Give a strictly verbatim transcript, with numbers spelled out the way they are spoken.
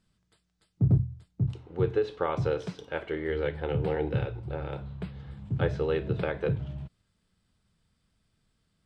with this process, after years, I kind of learned that uh, isolate the fact that